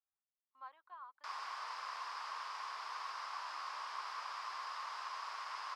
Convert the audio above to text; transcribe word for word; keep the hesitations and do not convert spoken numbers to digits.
మరొక ఆకర్షణ